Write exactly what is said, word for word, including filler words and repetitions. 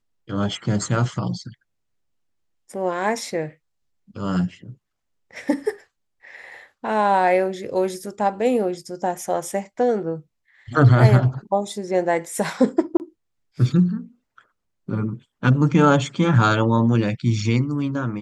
Eu acho que essa é a falsa. Tu acha? Eu acho. Ah, eu- hoje, hoje tu tá bem, hoje tu tá só acertando. É, eu gosto de andar de salto. É porque eu acho que é raro uma mulher que genuinamente